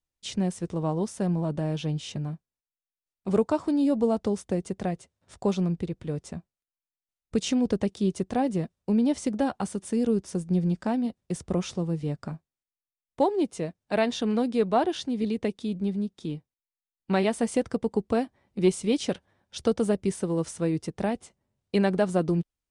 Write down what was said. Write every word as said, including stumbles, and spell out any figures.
светловолосая молодая женщина. В руках у нее была толстая тетрадь в кожаном переплете. Почему-то такие тетради у меня всегда ассоциируются с дневниками из прошлого века. Помните, раньше многие барышни вели такие дневники? Моя соседка по купе весь вечер что-то записывала в свою тетрадь, иногда в задумчивости.